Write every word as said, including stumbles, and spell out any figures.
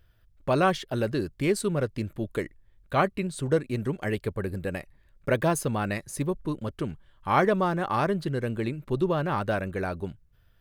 பலாஷ் அல்லது தேசு மரத்தின் பூக்கள் காட்டின் சுடர் என்றும் அழைக்கப்படுகின்றன, பிரகாசமான சிவப்பு மற்றும் ஆழமான ஆரஞ்சு நிறங்களின் பொதுவான ஆதாரங்களாகும்.